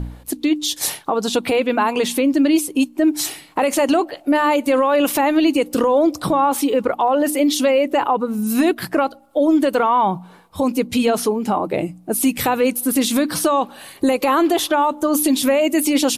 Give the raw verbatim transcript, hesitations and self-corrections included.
Deutsch, aber das ist okay, beim Englisch finden wir es, Item. Er hat gesagt, schau, wir haben die Royal Family, die thront quasi über alles in Schweden, aber wirklich gerade unten dran kommt die Pia Sundhage. Das ist kein Witz, das ist wirklich so Legendenstatus in Schweden. Sie ist als